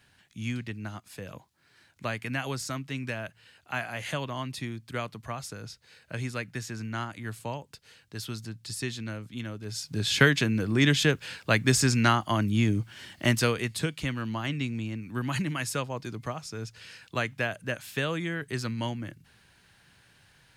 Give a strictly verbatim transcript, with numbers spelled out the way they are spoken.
you did not fail. Like, and that was something that I, I held on to throughout the process. Uh, he's like, this is not your fault. This was the decision of, you know, this, this church and the leadership. Like, this is not on you. And so it took him reminding me and reminding myself all through the process, like that, that failure is a moment.